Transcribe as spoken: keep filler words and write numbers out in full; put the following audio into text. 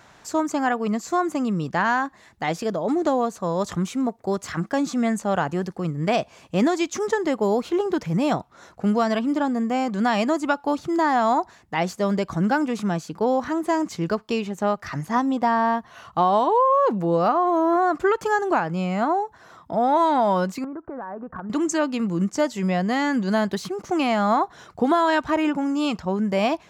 수험 생활하고 있는 수험생입니다. 날씨가 너무 더워서 점심 먹고 잠깐 쉬면서 라디오 듣고 있는데 에너지 충전되고 힐링도 되네요. 공부하느라 힘들었는데 누나 에너지 받고 힘나요. 날씨 더운데 건강 조심하시고 항상 즐겁게 해주셔서 감사합니다. 어, 뭐야. 플로팅하는 거 아니에요? 어, 지금 이렇게 나에게 감동적인 문자 주면은 누나는 또 심쿵해요. 고마워요, 팔일공님. 더운데